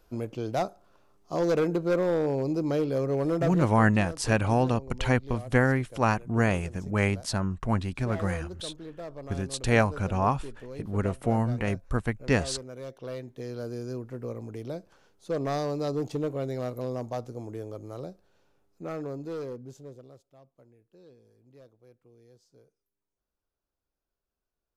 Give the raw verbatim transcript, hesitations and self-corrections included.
One of our nets had hauled up a type of very flat ray that weighed some twenty kilograms. With its tail cut off, it would have formed a perfect disc.